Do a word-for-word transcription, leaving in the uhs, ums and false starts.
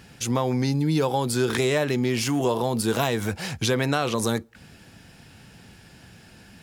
Où mes nuits auront du réel et mes jours auront du rêve. J'aménage dans un